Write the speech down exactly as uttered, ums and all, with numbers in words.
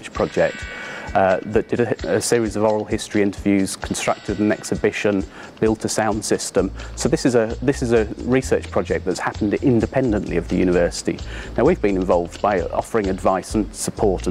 project uh, that did a, a series of oral history interviews, constructed an exhibition, built a sound system. So this is a this is a research project that's happened independently of the university. Now we've been involved by offering advice and support